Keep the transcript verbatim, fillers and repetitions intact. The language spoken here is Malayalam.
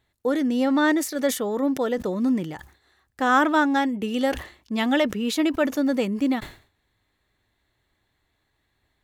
ഒരു നിയമാനുസൃത ഷോറൂം പോലെ തോന്നുന്നില്ല. കാർ വാങ്ങാൻ ഡീലർ ഞങ്ങളെ ഭീഷണിപ്പെടുത്തുന്നതെന്തിനാ?